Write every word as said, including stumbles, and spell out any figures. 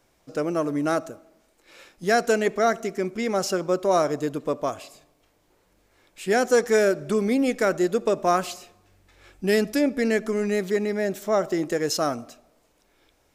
Săptămâna luminată. Iată-ne practic în prima sărbătoare de după Paști. Și iată că duminica de după Paști ne întâmpină cu un eveniment foarte interesant.